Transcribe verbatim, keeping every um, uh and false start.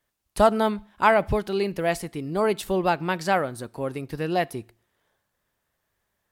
Tottenham are reportedly interested in Norwich fullback Max Aarons, according to The Athletic.